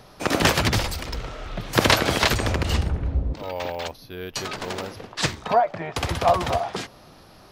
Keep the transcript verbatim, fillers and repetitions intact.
Oh, searching for us. Practice is over.